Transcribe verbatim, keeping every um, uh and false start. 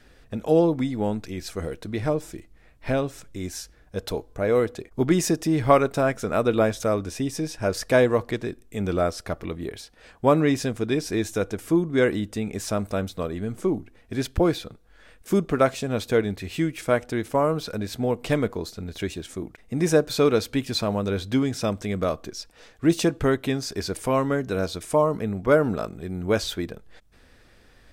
And all we want is for her to be healthy. Health is a top priority. Obesity, heart attacks and other lifestyle diseases have skyrocketed in the last couple of years. One reason for this is that the food we are eating is sometimes not even food. It is poison. Food production has turned into huge factory farms and is more chemicals than nutritious food. In this episode I speak to someone that is doing something about this. Richard Perkins is a farmer that has a farm in Värmland in West Sweden.